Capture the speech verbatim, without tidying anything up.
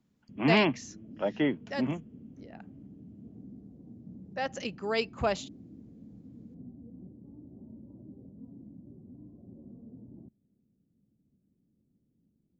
Mm-hmm. Thanks. Thank you. That's, mm-hmm. Yeah. That's a great question.